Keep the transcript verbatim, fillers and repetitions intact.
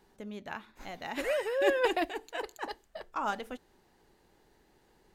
Till middag är det. Ja, det får